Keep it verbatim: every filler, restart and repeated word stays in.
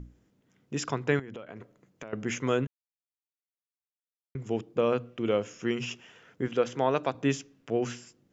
This contends with the establishment voter to the fringe, with the smaller parties both